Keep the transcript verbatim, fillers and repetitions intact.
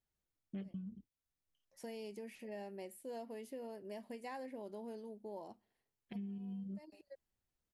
对，嗯所以就是每次回去没回家的时候，我都会路过。嗯，